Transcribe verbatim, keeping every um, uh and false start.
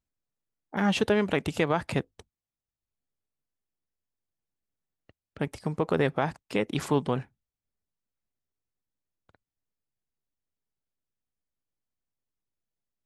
Ah, yo también practiqué básquet. Practiqué un poco de básquet y fútbol.